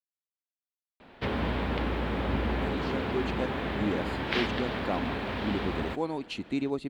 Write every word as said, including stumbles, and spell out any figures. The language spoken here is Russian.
точка ю эс точка ком или по телефону четыре восемь